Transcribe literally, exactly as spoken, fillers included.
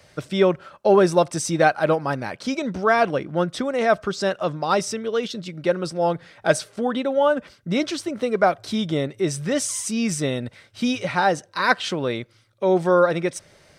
the field. Always love to see that. I don't mind that. Keegan Bradley won two and a half percent of my simulations. You can get him as long as forty to one. The interesting thing about Keegan is this season, he has actually over, I think it's